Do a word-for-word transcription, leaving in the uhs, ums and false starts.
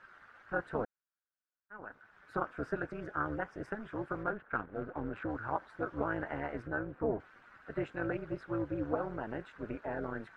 per toy. However, such facilities are less essential for most travellers on the short hops that Ryanair is known for. Additionally, this will be well managed with the airline's